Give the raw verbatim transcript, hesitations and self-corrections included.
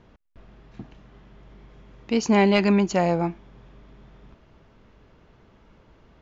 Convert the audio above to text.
песня олега митяева